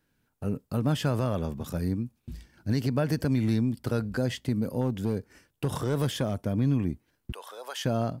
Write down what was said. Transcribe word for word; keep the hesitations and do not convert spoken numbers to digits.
על, על מה שעבר עליו בחיים. אני קיבלתי את המילים, התרגשתי מאוד, ותוך רבע שעה, תאמינו לי, תוך רבע שעה,